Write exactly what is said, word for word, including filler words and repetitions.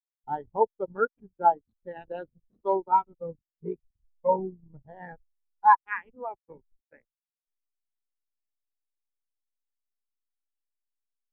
I hope the merchandise stand hasn't sold out of those big foam hats. I love those things.